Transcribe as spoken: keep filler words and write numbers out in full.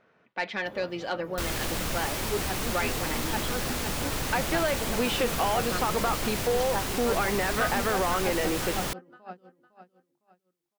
by trying to throw these other women under the bus right when I touch. I feel like we should all just talk about people who are never ever wrong in anything.